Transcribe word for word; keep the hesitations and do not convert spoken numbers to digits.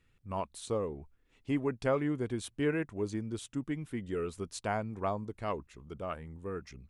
Not so. He would tell you that his spirit was in the stooping figures that stand round the couch of the dying Virgin.